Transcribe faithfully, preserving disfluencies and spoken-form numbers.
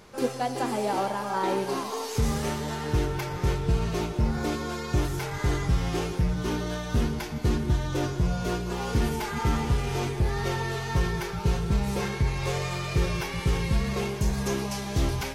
bukan cahaya orang lain.